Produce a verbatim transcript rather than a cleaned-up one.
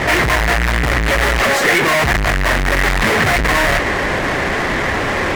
Stable.